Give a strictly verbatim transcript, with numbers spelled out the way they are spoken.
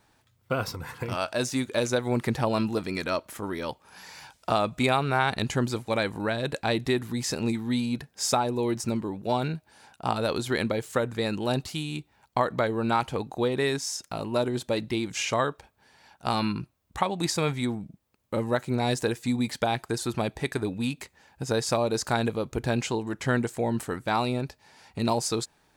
Fascinating. Uh, as you, as everyone can tell, I'm living it up for real. Uh, beyond that, in terms of what I've read, I did recently read Psylords number one. Uh, that was written by Fred Van Lente, art by Renato Guedes, uh, letters by Dave Sharp. Um, probably some of you recognized that a few weeks back this was my pick of the week, as I saw it as kind of a potential return to form for Valiant, and also